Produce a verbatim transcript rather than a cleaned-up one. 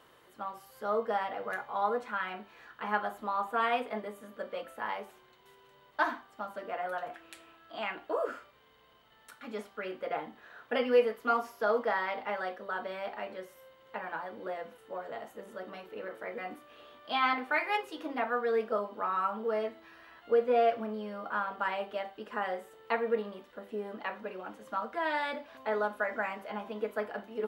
It smells so good. I wear it all the time. I have a small size, and this is the big size. Ah, it smells so good. I love it. And, ooh, I just breathed it in. But anyways, it smells so good. I, like, love it. I just, I don't know, I live for this. This is, like, my favorite fragrance. And fragrance, you can never really go wrong with with it when you um, buy a gift, because everybody needs perfume. Everybody wants to smell good. I love fragrance, and I think it's, like, a beautiful